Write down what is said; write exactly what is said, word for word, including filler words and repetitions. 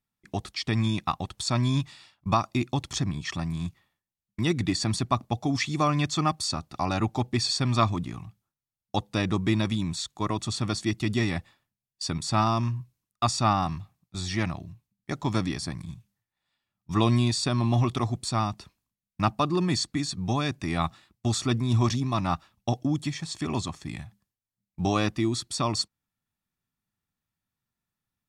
od čtení a od psaní, ba i od přemýšlení. Někdy jsem se pak pokoušíval něco napsat, ale rukopis jsem zahodil. Od té doby nevím skoro, co se ve světě děje. Jsem sám a sám s ženou, jako ve vězení. Vloni jsem mohl trochu psát. Napadl mi spis Boetia, posledního Římana, o útěše z filozofie. Boetius psal